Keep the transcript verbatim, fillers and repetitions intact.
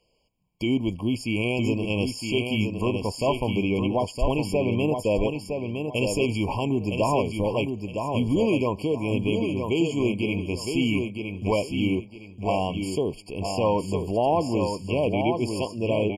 dude with greasy hands and, and a shaky vertical cell phone video, and you watch twenty-seven minutes of it, and it saves you hundreds of dollars, right? Like, you really don't care at the end of the day, but you're visually getting to see what you um, surfed. And so the vlog was, yeah, dude, it was something that I